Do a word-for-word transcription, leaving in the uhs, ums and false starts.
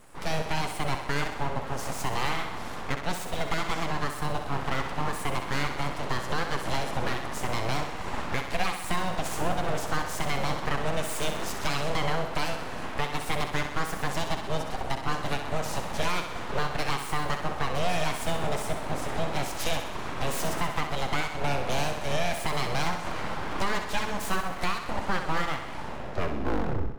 Tenta essere parte como concessionária, a possibilidade da renovação do contrato com a Sanepar dentro das novas leis do marco de saneamento, a criação do Fundo Municipal de Saneamento para municípios que ainda não têm, para que a Sanepar possa fazer depósito de recurso, que é uma obrigação da companhia, e assim o município conseguir investir em sustentabilidade, meio ambiente e saneamento. Então aqui é um fórum técnico agora.